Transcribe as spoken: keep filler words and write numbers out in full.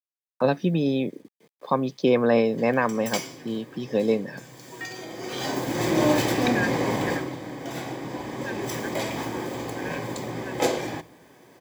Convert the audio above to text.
แล้วพี่มีพอมีเกมอะไรแนะนำไหมครับที่พี่เคยเล่นนะครับ